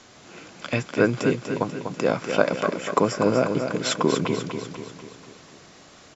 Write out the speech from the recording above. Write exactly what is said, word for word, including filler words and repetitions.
As twenty on their flight approached, Kosala ignored Screw again.